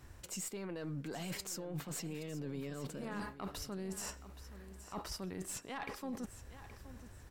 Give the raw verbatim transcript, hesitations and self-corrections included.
Het systeem en blijft zo'n fascinerende wereld. Hè. Ja, absoluut. absoluut. Absoluut. Ja, ik vond het... Ja, ik vond het